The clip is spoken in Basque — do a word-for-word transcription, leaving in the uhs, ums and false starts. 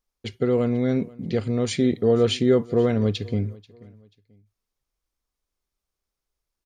espero genuen diagnosi-ebaluazio proben emaitzekin.